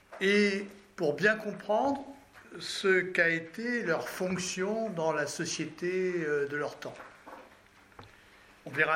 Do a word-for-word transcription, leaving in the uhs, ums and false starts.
et pour bien comprendre ce qu'a été leur fonction dans la société de leur temps. On verra